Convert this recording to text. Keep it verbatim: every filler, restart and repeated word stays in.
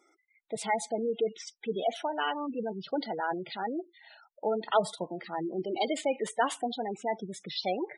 Das heißt, bei mir gibt es P D F-Vorlagen, die man sich runterladen kann und ausdrucken kann. Und im Endeffekt ist das dann schon ein fertiges Geschenk,